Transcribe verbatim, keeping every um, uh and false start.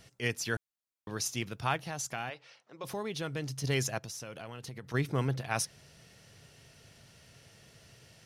It's your host, Steve, the podcast guy. And before we jump into today's episode, I want to take a brief moment to ask